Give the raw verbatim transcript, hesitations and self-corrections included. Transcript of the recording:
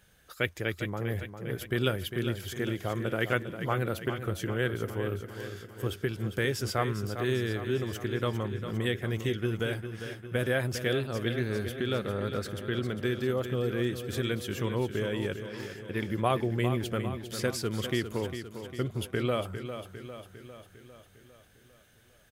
rigtig, rigtig mange, mange spillere i spil i de forskellige kampe. Der er ikke ret mange, der har spillet kontinuerligt og fået, fået spillet en base sammen, og det ved du måske lidt om, om Erik han ikke helt ved, hvad, hvad det er, han skal, og hvilke spillere, der, der skal spille, men det, det er også noget af det, specielt den situation O B er i, at, at det vil blive meget god mening, hvis man satser måske på femten spillere,